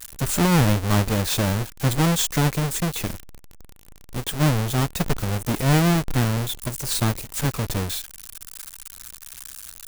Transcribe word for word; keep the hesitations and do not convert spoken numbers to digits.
The fly, my dear sir, has one striking feature. Its wings are typical of the aerial powers of the psychic faculties.